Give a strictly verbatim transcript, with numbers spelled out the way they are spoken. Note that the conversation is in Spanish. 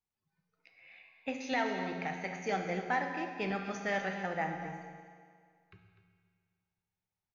Es la única sección del parque que no posee restaurantes.